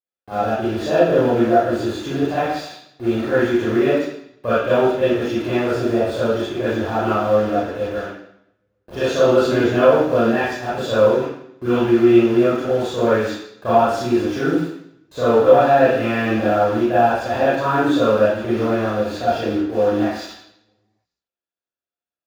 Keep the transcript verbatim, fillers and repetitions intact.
Uh, that being said, there will be references to the text. We encourage you to read it, but don't think that you can't listen to the episode just because you have not already read the paper. Just so listeners know, for the next episode, we will be reading Leo Tolstoy's God Sees the Truth. So go ahead and uh, read that ahead of time so that you can join on the discussion for next